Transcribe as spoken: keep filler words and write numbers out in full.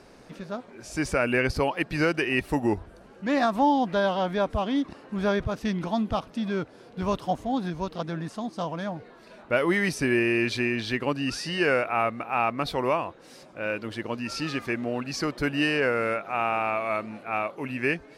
Il fait ça ? C'est ça, les restaurants Épisode et Fogo. Mais avant d'arriver à Paris, vous avez passé une grande partie de, de votre enfance et de votre adolescence à Orléans. Bah oui, oui, c'est, j'ai, j'ai grandi ici euh, à, à Main-sur-Loire. Euh, donc j'ai grandi ici, j'ai fait mon lycée hôtelier euh, à, à, à Olivet.